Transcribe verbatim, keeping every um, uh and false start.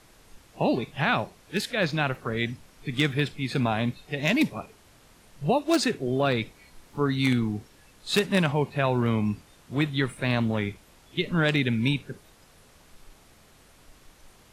Holy hell, this guy's not afraid to give his peace of mind to anybody. What was it like for you sitting in a hotel room with your family, getting ready to meet the